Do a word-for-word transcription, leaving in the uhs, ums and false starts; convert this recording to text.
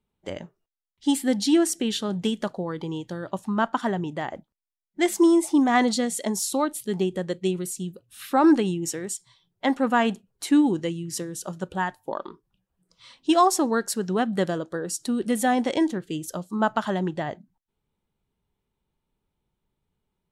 He's the Geospatial Data Coordinator of Mapakalamidad. This means he manages and sorts the data that they receive from the users and provide to the users of the platform. He also works with web developers to design the interface of Mapakalamidad.